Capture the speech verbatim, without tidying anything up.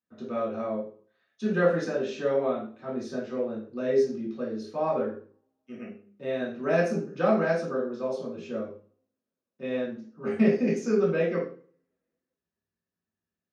talked about how Jim Jeffries had a show on Comedy Central and Lazenby played his father. Mhm. And Ratzen John Ratzenberger was also on the show. And so the makeup